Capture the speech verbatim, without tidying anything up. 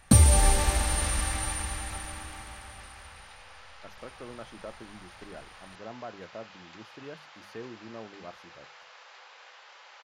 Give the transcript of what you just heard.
Es tracta d'una ciutat industrial, amb gran varietat d'indústries i seu d'una universitat.